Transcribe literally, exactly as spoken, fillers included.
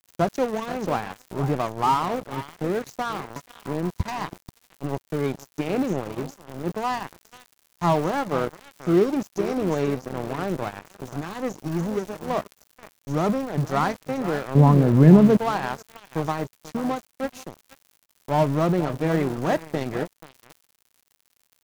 Such a wine glass will give a loud and clear sound when tapped and will create standing waves in the glass. However, creating standing waves in a wine glass is not as easy as it looks. Rubbing a dry finger along the rim of the glass provides too much friction, while rubbing a very wet finger